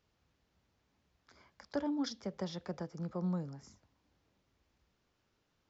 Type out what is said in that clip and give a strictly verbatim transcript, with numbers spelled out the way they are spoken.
которая может тебя даже когда ты не помылась